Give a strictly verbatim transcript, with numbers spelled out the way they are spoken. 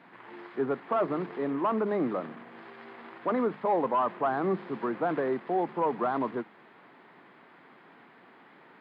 is at present in London, England. When he was told of our plans to present a full program of his